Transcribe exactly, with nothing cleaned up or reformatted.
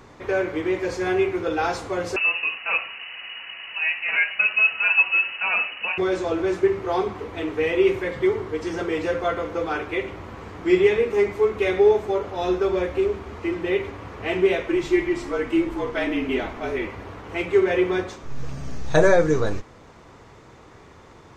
Vivek Asrani to the last person who has always been prompt and very effective, which is a major part of the market. We really thankful Camo for all the working till date, and we appreciate its working for Pan India ahead. Thank you very much. Hello everyone.